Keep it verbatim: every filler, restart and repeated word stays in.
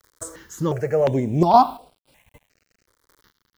с ног до головы, но